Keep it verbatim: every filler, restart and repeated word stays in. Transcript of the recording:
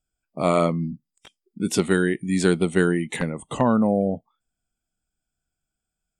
Um, it's a very, these are the very kind of carnal,